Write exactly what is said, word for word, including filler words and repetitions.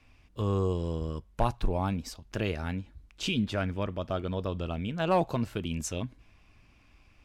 uh, patru ani sau trei ani, cinci ani vorba dacă nu o dau de la mine, la o conferință